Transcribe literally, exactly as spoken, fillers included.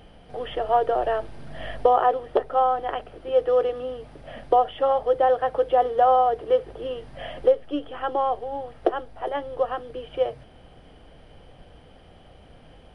گوشه ها دارم، با عروسکان عکسی دور میز، با شاه و دلغک و جلاد لزگی، لزگی که هم آهوست هم پلنگ و هم بیشه.